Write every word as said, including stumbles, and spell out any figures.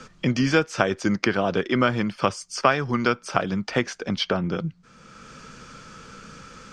In dieser Zeit sind gerade immerhin fast zweihundert Zeilen Text entstanden.